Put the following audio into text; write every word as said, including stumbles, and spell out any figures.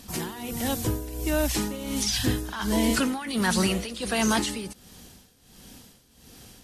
Light up your face. Uh, good morning, Madeline. Thank you very much for your